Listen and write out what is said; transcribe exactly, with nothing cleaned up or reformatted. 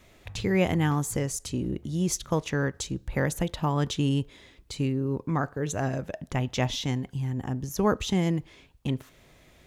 bacteria analysis to yeast culture to parasitology to markers of digestion and absorption, inflammation,